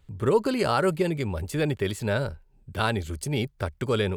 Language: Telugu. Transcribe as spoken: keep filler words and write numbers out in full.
బ్రోకలీ ఆరోగ్యానికి మంచిదని తెలిసినా దాని రుచిని తట్టుకోలేను.